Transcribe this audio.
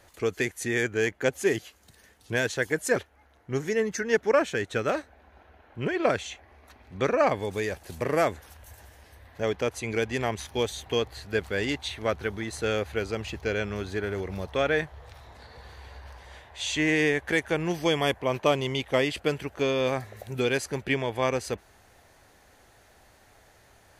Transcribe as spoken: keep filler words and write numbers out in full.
protecție de căței. Nu-i așa, cățel? Nu vine niciun iepuraș aici, da? Nu-i lași. Bravo, băiat, bravo. Da, uitați, în grădină am scos tot de pe aici. Va trebui să frezăm și terenul zilele următoare. Și cred că nu voi mai planta nimic aici, pentru că doresc în primăvară să